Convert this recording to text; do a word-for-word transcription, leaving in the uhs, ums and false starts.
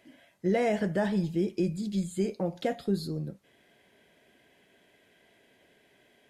L'aire d'arrivée est divisée en quatre zones.